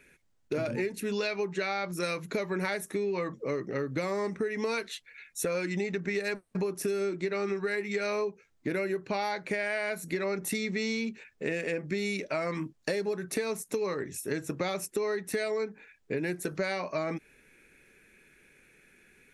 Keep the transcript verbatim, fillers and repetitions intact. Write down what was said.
The mm-hmm. entry-level jobs of covering high school are, are, are gone pretty much. So you need to be able to get on the radio, get on your podcast, get on T V, and, and be um, able to tell stories. It's about storytelling, and it's about um,